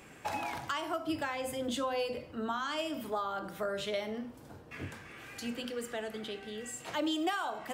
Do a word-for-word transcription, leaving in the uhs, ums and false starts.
I hope you guys enjoyed my vlog version. Do you think it was better than J P's? I mean, no.